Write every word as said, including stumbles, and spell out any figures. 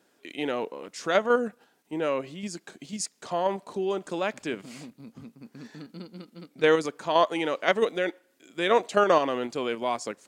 you know, uh, Trevor, you know, he's a, he's calm, cool, and collective. There was a calm, you know, everyone, they're, they don't turn on him until they've lost like